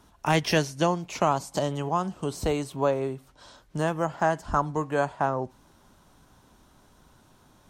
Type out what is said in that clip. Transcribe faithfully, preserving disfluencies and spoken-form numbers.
I just don't trust anyone who says they've never had hamburger help.